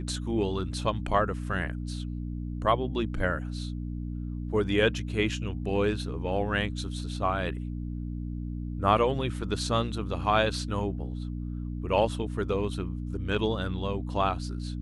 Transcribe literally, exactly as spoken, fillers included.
school in some part of France, probably Paris, for the education of boys of all ranks of society, not only for the sons of the highest nobles, but also for those of the middle and low classes.